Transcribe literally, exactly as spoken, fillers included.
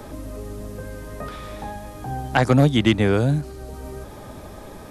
Ai có nói gì đi nữa,